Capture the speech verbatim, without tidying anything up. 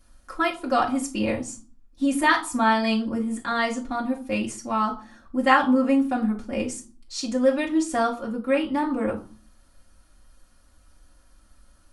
quite forgot his fears. He sat smiling, with his eyes upon her face, while, without moving from her place, she delivered herself of a great number of